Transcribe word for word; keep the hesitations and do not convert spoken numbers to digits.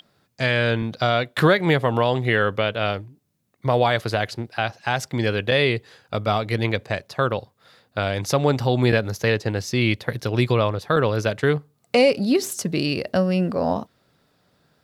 And uh, correct me if I'm wrong here, but uh, my wife was asking, asking me the other day about getting a pet turtle. Uh, and someone told me that in the state of Tennessee, it's illegal to own a turtle. Is that true? It used to be illegal.